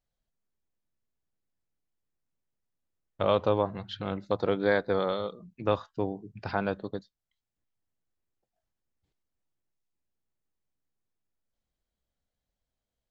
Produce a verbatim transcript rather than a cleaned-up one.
اه طبعا، عشان الفترة الجاية هتبقى ضغط وامتحانات وكده.